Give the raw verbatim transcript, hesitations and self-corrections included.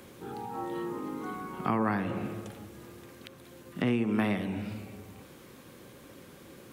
All right. Amen.